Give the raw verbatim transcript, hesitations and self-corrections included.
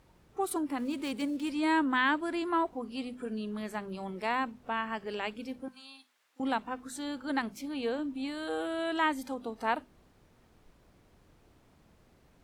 फसंथाननि दैदेनगिरिया माबोरै मावख'गिरिफोरनि मोजांनि अनगा बाहागो लागिरिफोरनि मुलाम्फाखौसो गोनांथि होयो, बियो लाजिथावथावथार।